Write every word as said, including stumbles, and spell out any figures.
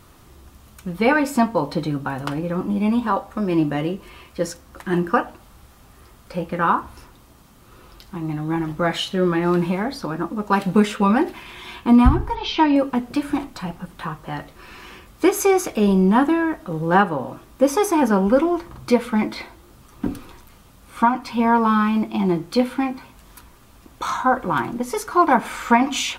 Very simple to do, by the way. You don't need any help from anybody. Just unclip, take it off. I'm going to run a brush through my own hair so I don't look like Bushwoman. And now I'm going to show you a different type of top hat. This is another level. This is, has a little different front hairline and a different part line. This is called our French